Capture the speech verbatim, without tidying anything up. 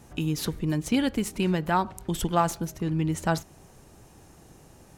i sufinancirati, s time da u suglasnosti od ministarstva